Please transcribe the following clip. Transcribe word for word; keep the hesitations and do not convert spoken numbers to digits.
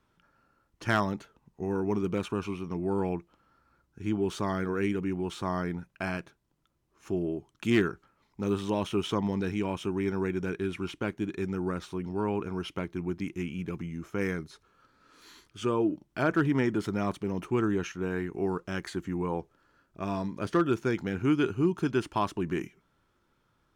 talent or one of the best wrestlers in the world, he will sign, or A E W will sign at Full Gear. Now, this is also someone that he also reiterated that is respected in the wrestling world and respected with the A E W fans. So, after he made this announcement on Twitter yesterday, or X, if you will, um, I started to think, man, who the, who could this possibly be?